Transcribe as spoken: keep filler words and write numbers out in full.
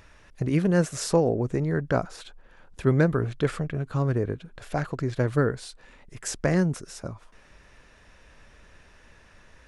And even as the soul within your dust, through members different and accommodated to faculties diverse, expands itself,